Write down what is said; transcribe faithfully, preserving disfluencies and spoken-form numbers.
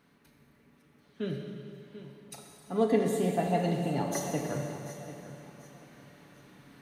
Hmm. I'm looking to see if I have anything else thicker.